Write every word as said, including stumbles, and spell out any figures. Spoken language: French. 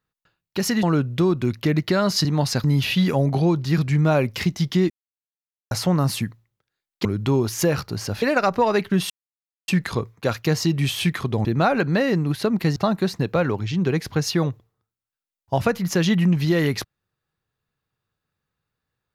Casser dans le dos de quelqu'un, ça signifie en gros dire du mal, critiquer à son insu. Dans le dos, certes, ça fait... Quel est le rapport avec le sucre ? Car casser du sucre dans fait mal, mais nous sommes quasi certains que ce n'est pas l'origine de l'expression. En fait, il s'agit d'une vieille expression.